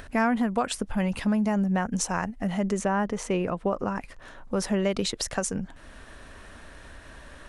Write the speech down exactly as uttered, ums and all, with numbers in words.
Gowran had watched the pony coming down the mountainside and had desired to see of what like was her ladyship's cousin.